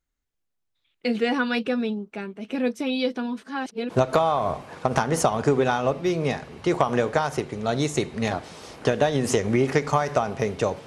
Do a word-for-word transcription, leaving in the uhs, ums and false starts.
El té de Jamaica me encanta. Es que Roxanne y yo estamos cada vez. แล้วก็คำถามที่สองคือเวลารถวิ่งเนี่ยที่ความเร็ว เก้าสิบถึงหนึ่งร้อยยี่สิบ เนี่ยจะได้ยินเสียงวีดค่อยๆตอนเพลงจบ